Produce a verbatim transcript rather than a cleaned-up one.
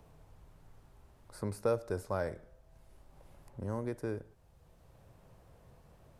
some stuff that's like, you don't get to